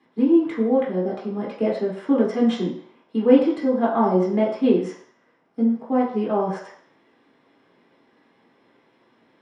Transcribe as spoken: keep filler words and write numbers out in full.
Leaning toward her that he might get her full attention, he waited till her eyes met his, then quietly asked,